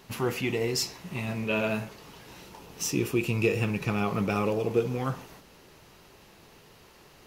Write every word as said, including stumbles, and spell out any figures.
for a few days and uh, see if we can get him to come out and about a little bit more.